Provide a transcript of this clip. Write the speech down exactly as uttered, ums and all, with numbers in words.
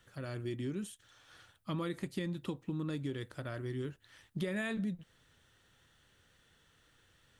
karar veriyoruz. Amerika kendi toplumuna göre karar veriyor. Genel bir